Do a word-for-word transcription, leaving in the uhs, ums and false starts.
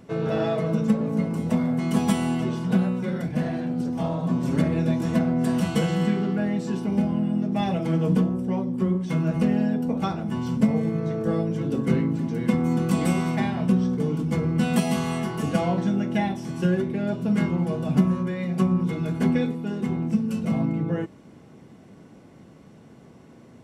Take up the middle of the honeybee hums and the cricket fiddles and the donkey break.